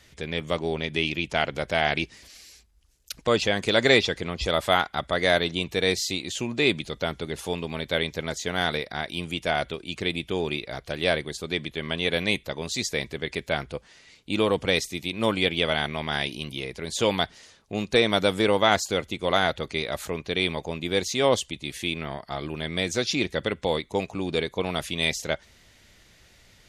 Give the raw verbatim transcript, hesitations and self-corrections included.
nel vagone dei ritardatari. Poi c'è anche la Grecia che non ce la fa a pagare gli interessi sul debito, tanto che il Fondo Monetario Internazionale ha invitato i creditori a tagliare questo debito in maniera netta, consistente, perché tanto i loro prestiti non li arriveranno mai indietro. Insomma, un tema davvero vasto e articolato che affronteremo con diversi ospiti fino all'una e mezza circa, per poi concludere con una finestra